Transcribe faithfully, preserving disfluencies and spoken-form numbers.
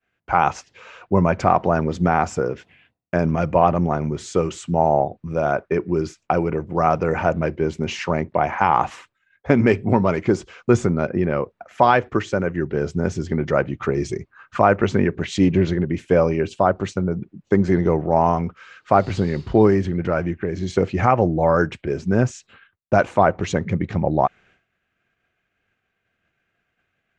past where my top line was massive and my bottom line was so small that it was, I would have rather had my business shrank by half and make more money. Because listen, uh, you know, five percent of your business is going to drive you crazy. five percent of your procedures are going to be failures. five percent of things are going to go wrong. five percent of your employees are going to drive you crazy. So if you have a large business, that five percent can become a lot.